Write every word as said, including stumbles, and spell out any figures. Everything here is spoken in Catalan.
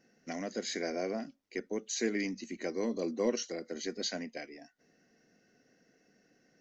Una tercera dada que pot ser l'identificador del dors de la targeta sanitària.